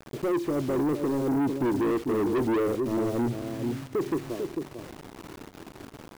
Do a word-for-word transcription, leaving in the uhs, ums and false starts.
Place I've been looking on YouTube there for a video on fish